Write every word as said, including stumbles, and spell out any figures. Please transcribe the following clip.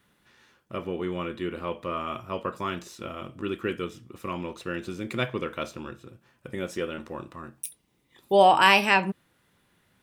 of what we want to do to help uh, help our clients uh, really create those phenomenal experiences and connect with our customers. I think that's the other important part. Well, I have